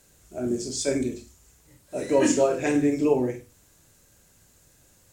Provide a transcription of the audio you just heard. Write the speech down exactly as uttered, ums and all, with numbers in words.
and is ascended at God's right hand in glory.